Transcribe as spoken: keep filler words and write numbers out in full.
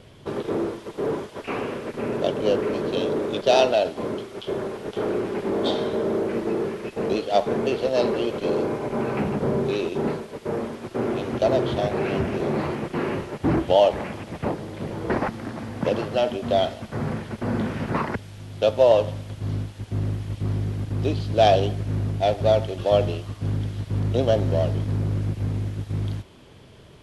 But we have to be saying eternal duty. This occupational duty is in connection with this body. That is not eternal. Suppose this life has got a body, human body.